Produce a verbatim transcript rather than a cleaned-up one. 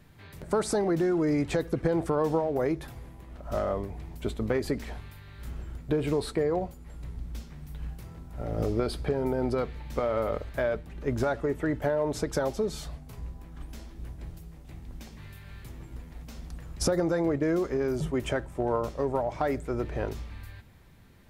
First thing we do, we check the pin for overall weight. Um, just a basic digital scale. Uh, this pin ends up uh, at exactly three pounds, six ounces. Second thing we do is we check for overall height of the pin.